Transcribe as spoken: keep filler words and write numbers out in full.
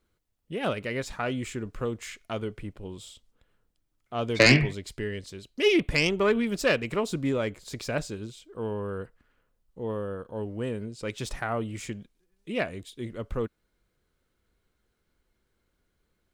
yeah, like I guess how you should approach other people's other pain? people's experiences. Maybe pain, but like we even said, it could also be like successes or or or wins. Like just how you should, yeah, ex- approach.